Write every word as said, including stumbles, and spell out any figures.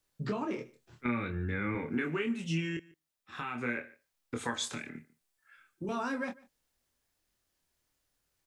Got it. Oh, no. Now, when did you have it the first time? Well, I reckon